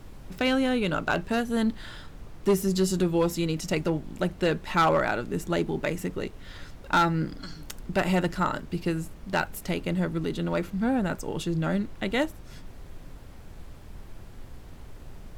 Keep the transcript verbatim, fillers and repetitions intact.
failure, you're not a bad person, this is just a divorce, you need to take the like the power out of this label, basically. Um, but Heather can't, because that's taken her religion away from her, and that's all she's known, I guess.